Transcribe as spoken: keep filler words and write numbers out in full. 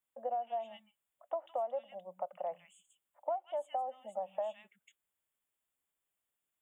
горожане, кто в туалет губы подкрасить. В классе осталась небольшая